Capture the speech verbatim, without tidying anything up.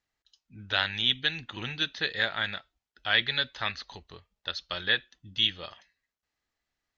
Daneben gründete er eine eigene Tanzgruppe, das Ballett Diva.